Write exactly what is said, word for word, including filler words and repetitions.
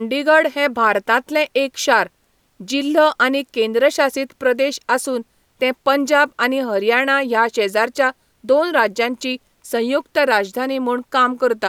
चंडीगढ हें भारतांतलें एक शार, जिल्हो आनी केंद्रशासीत प्रदेश आसून तें पंजाब आनी हरियाणा ह्या शेजारच्या दोन राज्यांची संयुक्त राजधानी म्हूण काम करता.